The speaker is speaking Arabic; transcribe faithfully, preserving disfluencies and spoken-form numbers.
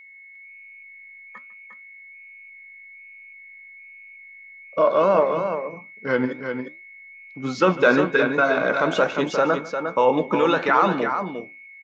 اه اه اه يعني يعني بالظبط. يعني انت انت خمسة وعشرين سنه، هو ممكن يقول لك يا عمو،